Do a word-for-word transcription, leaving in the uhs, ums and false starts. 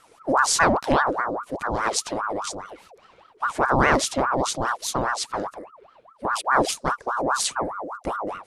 So for the last two hours life. For the last two hours life, so as for the